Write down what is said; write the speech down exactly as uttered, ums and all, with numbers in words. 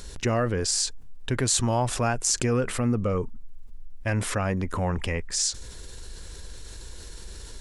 Jarvis took a small flat skillet from the boat and fried the corn cakes.